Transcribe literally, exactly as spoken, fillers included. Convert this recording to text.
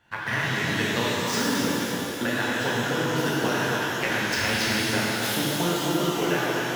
อาการอย่างนี้เป็นต้นซึ่งหลายๆคนก็รู้สึกว่าการใช้ชีวิตแบบซูเปอร์ซูเปอร์โปรดักต์